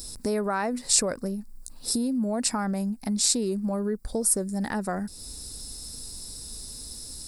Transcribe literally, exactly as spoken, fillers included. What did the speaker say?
They arrived shortly, he more charming and she more repulsive than ever.